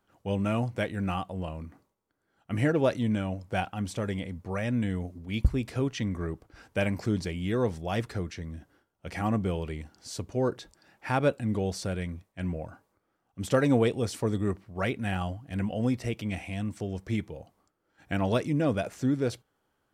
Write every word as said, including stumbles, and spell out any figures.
Well, know that you're not alone. I'm here to let you know that I'm starting a brand new weekly coaching group that includes a year of life coaching, accountability, support, habit and goal setting, and more. I'm starting a waitlist for the group right now, and I'm only taking a handful of people. And I'll let you know that through this